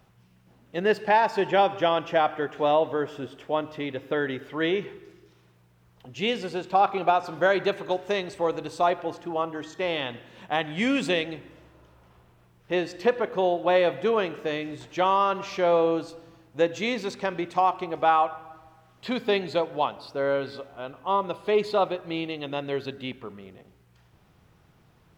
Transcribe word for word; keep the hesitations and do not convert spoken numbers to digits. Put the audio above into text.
In this passage of John chapter twelve, verses twenty to thirty-three, Jesus is talking about some very difficult things for the disciples to understand, and using his typical way of doing things, John shows that Jesus can be talking about two things at once. There's an on the face of it meaning, and then there's a deeper meaning.